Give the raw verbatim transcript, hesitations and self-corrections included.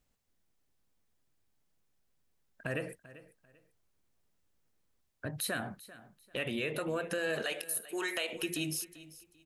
अरे अच्छा, यार ये तो बहुत लाइक स्कूल टाइप की चीज